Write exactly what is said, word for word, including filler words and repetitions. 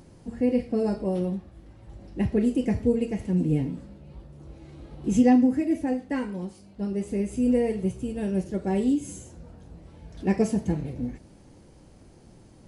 Mujeres codo a codo, las políticas públicas también. Y si las mujeres faltamos donde se decide del destino de nuestro país, la cosa está regla.